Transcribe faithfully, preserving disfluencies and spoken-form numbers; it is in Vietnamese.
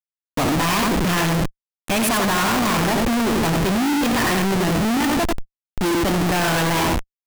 quảng bá của thầy. Cái sau đó là rất nhiều bằng tính cái tại như mình nhắc thì tình cờ là